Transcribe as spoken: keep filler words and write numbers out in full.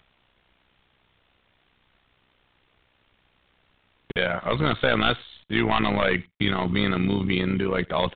Yeah, I was gonna say unless you want to like you know be in a movie and do like the